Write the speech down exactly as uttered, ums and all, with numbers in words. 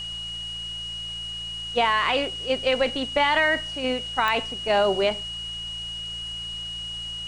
Yeah, I, it, it would be better to try to go with